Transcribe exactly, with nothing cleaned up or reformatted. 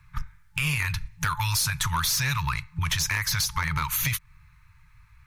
And they're all sent to our satellite, which is accessed by about fifty